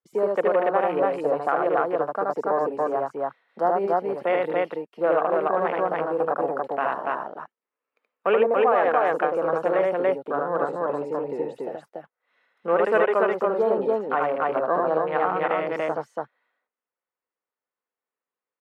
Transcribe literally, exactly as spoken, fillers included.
Sijoittelijoiden lähiöissä olivat kaksi poliisia, David ja Fredrik, joilla oli punainen virkapukka päällä. Oli mukana tekemässä lehtiä nuorisorikollisuudesta. Nuorisorikollisuuden jengit aiheuttivat ongelmia Ameerikassa.